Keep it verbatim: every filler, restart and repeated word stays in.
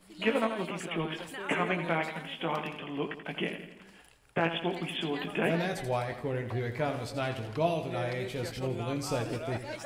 given up looking for jobs, coming back and starting to look again. That's what we saw today. And that's why, according to economist Nigel Galt at I H S Global Insight, that the